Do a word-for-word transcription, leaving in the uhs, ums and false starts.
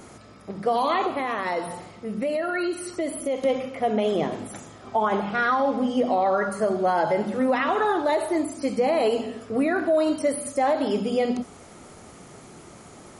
God has very specific commands on how we are to love. And throughout our lessons today, we're going to study the